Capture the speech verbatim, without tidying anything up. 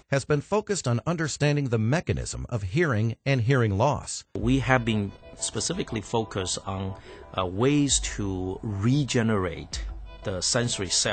has been focused on understanding the mechanism of hearing and hearing loss. We have been specifically focused on uh, ways to regenerate the sensory cells